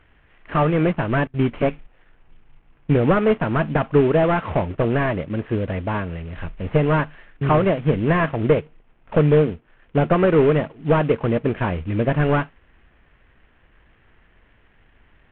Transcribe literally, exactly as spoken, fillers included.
เขาเนี่ยไม่สามารถ detect หรือว่าไม่สามารถดับรู้ได้ว่าของตรงหน้าเนี่ยมันคืออะไรบ้างอะไรเงี้ยครับอย่างเช่นว่าเขาเนี่ยเห็นหน้าของเด็กคนนึงแล้วก็ไม่รู้เนี่ยว่าเด็กคนนี้เป็นใครหรือแม้กระทั่งว่า